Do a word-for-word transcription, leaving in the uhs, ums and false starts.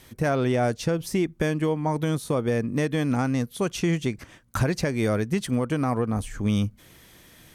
이탈리아 첩시 벤조 막던 소베 내된 안에 소치직 가르차기 열이 디친 것도 나로나 슈이